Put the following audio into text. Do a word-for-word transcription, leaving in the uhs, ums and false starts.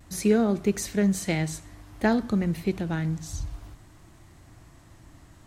El text francès, tal com hem fet abans.